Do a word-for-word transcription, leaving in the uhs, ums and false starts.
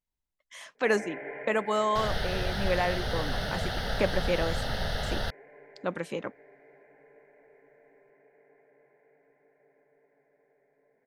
Pero sí, pero puedo, eh, nivelar el tono, así que prefiero eso. Sí, lo prefiero.